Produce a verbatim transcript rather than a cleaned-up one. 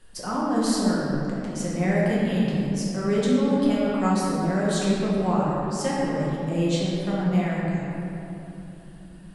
It's almost certain that these American Indians originally came across the narrow strip of water separating Asia from America.